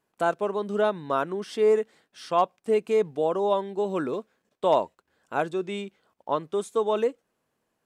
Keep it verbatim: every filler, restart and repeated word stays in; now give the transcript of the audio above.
তারপর বন্ধুরা মানুষের সব থেকে বড় অঙ্গ হলো ত্বক। আর যদি অন্তঃস্থ বলে